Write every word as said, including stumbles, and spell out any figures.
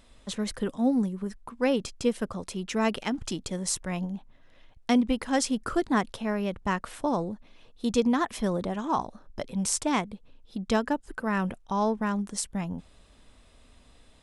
Lazarus could only with great difficulty drag empty to the spring, and because he could not carry it back full, he did not fill it at all, but instead he dug up the ground all round the spring.